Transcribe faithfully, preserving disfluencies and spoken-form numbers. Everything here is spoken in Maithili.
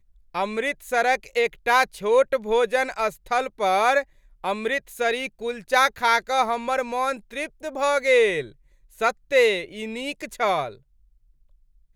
अमृतसरक एकटा छोट भोजन स्थल पर अमृतसरी कुल्चा खा कऽ हमर मन तृप्त भऽ गेल। सत्ते ई नीक छल।